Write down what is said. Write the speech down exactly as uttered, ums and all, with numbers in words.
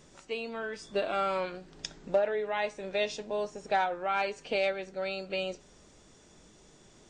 steamers, the um, buttery rice and vegetables. It's got rice, carrots, green beans,